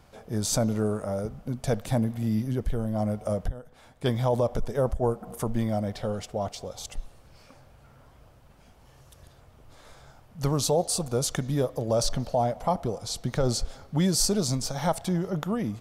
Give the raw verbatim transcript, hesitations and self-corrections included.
is Senator uh, Ted Kennedy appearing on it, uh, getting held up at the airport for being on a terrorist watch list. The results of this could be a, a less compliant populace, because we as citizens have to agree